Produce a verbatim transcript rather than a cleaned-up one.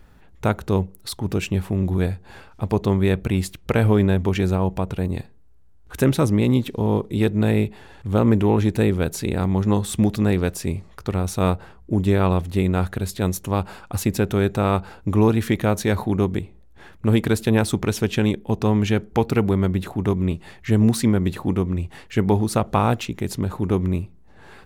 Takto skutočne funguje a potom vie prísť prehojné Božie zaopatrenie. Chcem sa zmieniť o jednej veľmi dôležitej veci a možno smutnej veci, ktorá sa udiala v dejinách kresťanstva, a síce to je tá glorifikácia chudoby. Mnohí kresťania sú presvedčení o tom, že potrebujeme byť chudobní, že musíme byť chudobní, že Bohu sa páči, keď sme chudobní.